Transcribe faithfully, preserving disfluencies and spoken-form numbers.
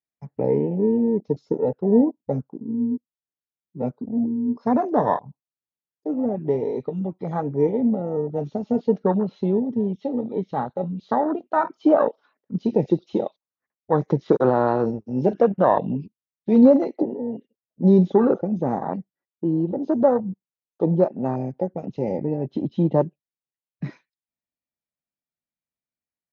Nhạc đấy thực sự là thu hút và cũng và cũng khá đắt đỏ. Tức là để có một cái hàng ghế mà gần sát sát sân khấu một xíu thì chắc là phải trả tầm sáu đến tám triệu, thậm chí cả chục triệu. Ôi, thực sự là rất đắt đỏ. Tuy nhiên ấy, cũng nhìn số lượng khán giả ấy, thì vẫn rất đông. Công nhận là các bạn trẻ bây giờ chịu chi thật.